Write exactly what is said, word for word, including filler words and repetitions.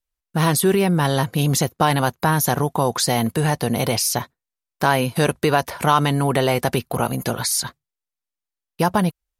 Vähän syrjemmällä ihmiset painavat päänsä rukoukseen pyhätön edessä tai hörppivät raamennuudeleita pikkuravintolassa. Japani